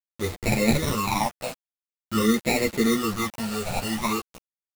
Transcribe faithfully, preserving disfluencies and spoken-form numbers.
Eu tava lá na Lapa, e aí eu tava querendo ver com vocês